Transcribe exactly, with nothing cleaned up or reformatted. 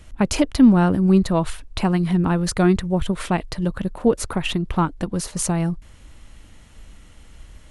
I tipped him well and went off, telling him I was going to Wattle Flat to look at a quartz crushing plant that was for sale.